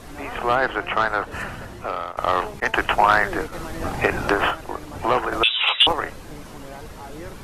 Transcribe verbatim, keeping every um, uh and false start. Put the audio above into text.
These lives are trying to uh, are intertwined in this lovely story.